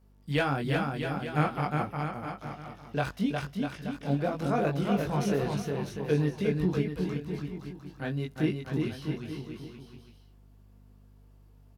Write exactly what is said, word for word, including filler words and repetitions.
Ya, ya, ya, ah, ah, ah, ah, ah. L'article, on gardera la dérive française. Un été pourri, un été pourri.